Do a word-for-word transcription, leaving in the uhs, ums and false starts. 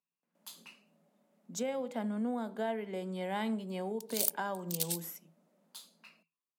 Je, utanunua gari lenye rangi nyeupe au nyeusi?